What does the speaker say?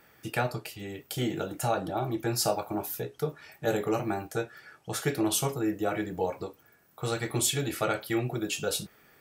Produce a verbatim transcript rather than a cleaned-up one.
Peccato che, che dall'Italia mi pensava con affetto e regolarmente, ho scritto una sorta di diario di bordo, cosa che consiglio di fare a chiunque decidesse